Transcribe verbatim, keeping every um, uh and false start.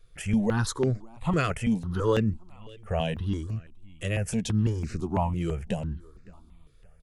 "You rascal, come out, you villain," cried he, "and answer to me for the wrong you have done."